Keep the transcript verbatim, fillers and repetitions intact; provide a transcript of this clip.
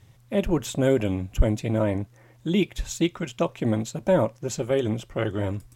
Edward Snowden, twenty-nine, leaked secret documents about the surveillance program.